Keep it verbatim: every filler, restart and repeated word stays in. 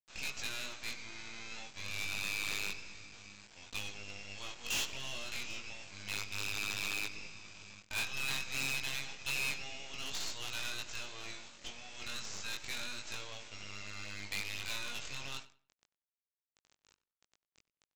كتاب مبين هدى وبشرى للمؤمنين الذين يقيمون الصلاة ويؤتون الزكاة وهم بالآخرة